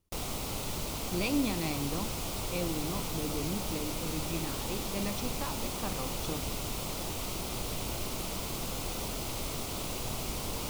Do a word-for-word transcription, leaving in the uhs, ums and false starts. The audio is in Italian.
Legnanello è uno dei due nuclei originari della città del Carroccio.